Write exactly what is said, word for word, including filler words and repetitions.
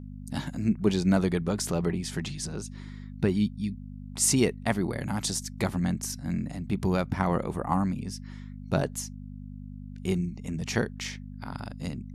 which is another good book, Celebrities for Jesus. But you, you see it everywhere, not just governments and, and people who have power over armies, but in in the church, uh, in